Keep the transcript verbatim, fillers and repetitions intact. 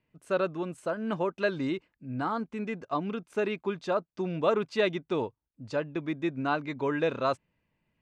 ಅಮೃತ್ಸರದ್ ಒಂದ್ ಸಣ್ಣ್ ಹೋಟ್ಲಲ್ಲಿ ನಾನ್ ತಿಂದಿದ್ ಅಮೃತ್ಸರೀ ಕುಲ್ಚಾ ತುಂಬಾ ರುಚ್ಯಾಗಿತ್ತು, ಜಡ್ಡ್ ಬಿದ್ದಿದ್ ನಾಲ್ಗೆಗೊಳ್ಳೆ ರಸ.